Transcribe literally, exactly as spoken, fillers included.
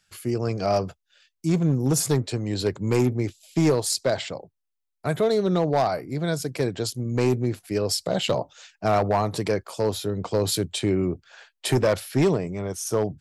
feeling of even listening to music made me feel special. I don't even know why. Even as a kid, it just made me feel special. And I wanted to get closer and closer to to that feeling. And it's still